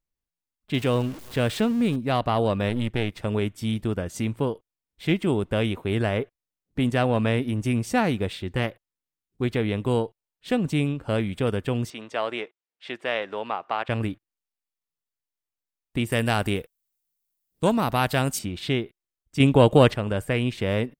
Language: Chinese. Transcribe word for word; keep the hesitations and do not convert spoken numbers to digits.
至终，这生命要把我们预备成为基督的心腹，使主得以回来，并将我们引进下一个时代。为这缘故，圣经和宇宙的中心交列是在罗马八章里。第三大点，罗马八章启示，经过过程的三一神